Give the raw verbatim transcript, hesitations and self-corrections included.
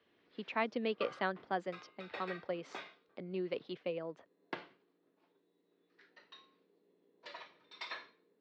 He tried to make it sound pleasant and commonplace, and knew that he failed.